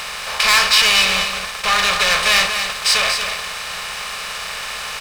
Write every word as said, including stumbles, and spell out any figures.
catching part of the event. So